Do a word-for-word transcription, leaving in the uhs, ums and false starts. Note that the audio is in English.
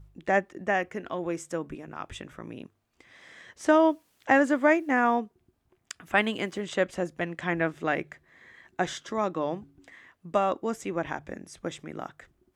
that that can always still be an option for me. So as of right now, finding internships has been kind of like a struggle, but we'll see what happens. Wish me luck.